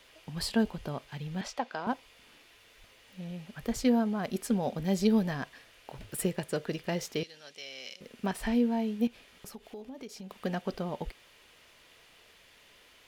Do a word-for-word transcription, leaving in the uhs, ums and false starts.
面白いことありましたか？えー私はまあいつも同じようなこう生活を繰り返しているので、まあ、幸いねそこまで深刻なことは起き